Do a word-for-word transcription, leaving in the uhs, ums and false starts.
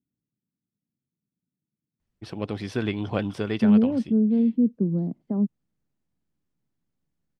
什么东西是灵魂之类这样的东西。没有时间去读诶，小